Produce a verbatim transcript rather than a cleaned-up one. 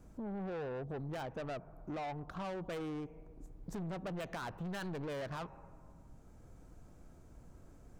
โอ้โหผมอยากจะแบบลองเข้าไปซึมซับบรรยากาศที่นั่นจังเลยครับ